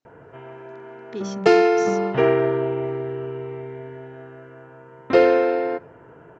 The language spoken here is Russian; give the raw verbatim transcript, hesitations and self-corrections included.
Песенки.